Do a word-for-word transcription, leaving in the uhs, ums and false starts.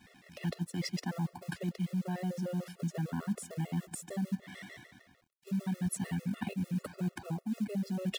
ja tatsächlich dann auch konkrete Hinweise von seinem Arzt, seiner Ärztin, wie man mit seinem eigenen Körper umgehen sollte